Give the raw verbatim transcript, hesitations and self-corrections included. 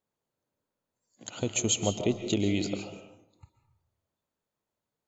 хочу смотреть телевизор